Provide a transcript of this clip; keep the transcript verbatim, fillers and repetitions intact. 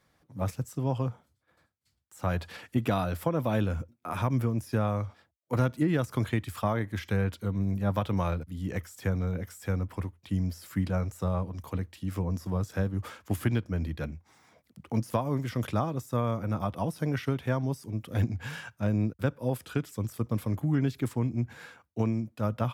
Was letzte Woche? Zeit. Egal. Vor einer Weile haben wir uns ja, oder habt ihr ja konkret die Frage gestellt, ähm, ja, warte mal, wie externe, externe Produktteams, Freelancer und Kollektive und sowas, hä, wie, wo findet man die denn? Uns war irgendwie schon klar, dass da eine Art Aushängeschild her muss und ein, ein Webauftritt, sonst wird man von Google nicht gefunden. Und da dachten